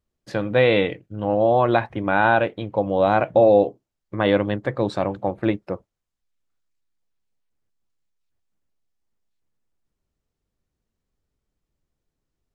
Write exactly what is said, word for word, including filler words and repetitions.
opción de no lastimar, incomodar o mayormente causar un conflicto.